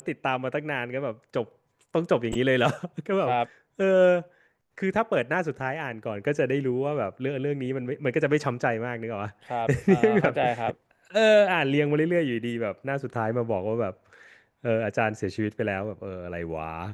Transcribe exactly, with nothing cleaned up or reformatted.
ติดตามมาตั้งนานก็แบบจบต้องจบอย่างนี้เลยเหรอก็แบบเออคือถ้าเปิดหน้าสุดท้ายอ่านก่อนก็จะได้รู้ว่าแบบเรื่องเรื่องนี้มันมันก็จะไม่ช้ำใจมากนึกออกป่ะครับเข้าใจครับเอออ่านเรียงมาเรื่อยๆอยู่ดีแบบหน้าสุดท้ายมาบอกว่าแบบเอออาจารย์เสียชีวิตไปแล้วแบบเอออะไรวะ